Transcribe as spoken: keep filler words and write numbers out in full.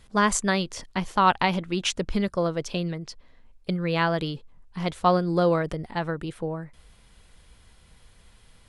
Last night, I thought I had reached the pinnacle of attainment. In reality, I had fallen lower than ever before.